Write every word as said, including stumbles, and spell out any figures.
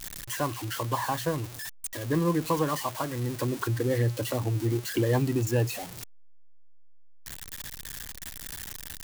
تسامحه مش هتضحي عشانه. يعني ده من وجهة نظري أصعب حاجة إن أنت ممكن تلاقي التفاهم دي في الأيام دي بالذات يعني.